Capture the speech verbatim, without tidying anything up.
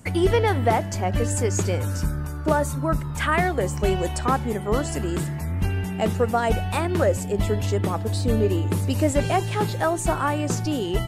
even a vet tech assistant. Plus, work tirelessly with top universities and provide endless internship opportunities. Because at EdCouch Elsa I S D,